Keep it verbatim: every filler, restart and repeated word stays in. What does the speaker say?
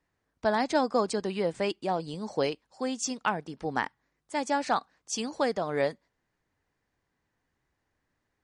本来赵构就对岳飞要迎回徽钦二帝不满，再加上秦桧等人